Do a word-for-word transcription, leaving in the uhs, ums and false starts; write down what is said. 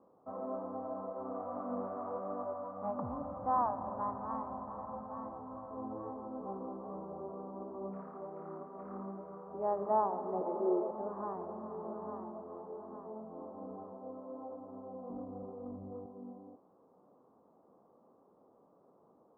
Your love makes me so high.